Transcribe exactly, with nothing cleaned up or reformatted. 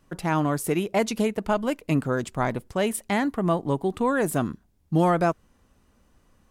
town or city, educate the public, encourage pride of place, and promote local tourism. More about